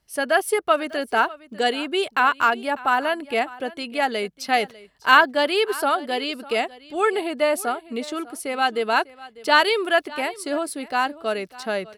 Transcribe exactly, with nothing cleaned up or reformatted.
सदस्य पवित्रता, गरीबी आ आज्ञापालन के प्रतिज्ञा लैत छथि आ गरीबसँ गरीबकेँ पूर्ण हृदयसँ निःशुल्क सेवा देबाक चारिम व्रतकेँ सेहो स्वीकार करैत छथि।